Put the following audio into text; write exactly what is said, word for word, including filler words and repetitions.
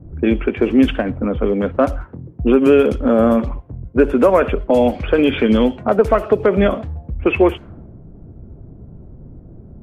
czyli przecież mieszkańcy naszego miasta, żeby e, decydować o przeniesieniu, a de facto pewnie w przyszłości